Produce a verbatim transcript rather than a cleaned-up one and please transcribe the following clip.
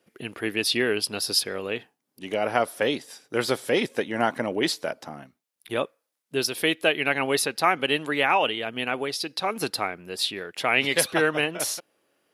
in previous years necessarily. You got to have faith. There's a faith that you're not going to waste that time. Yep. There's a faith that you're not going to waste that time. But in reality, I mean, I wasted tons of time this year trying experiments,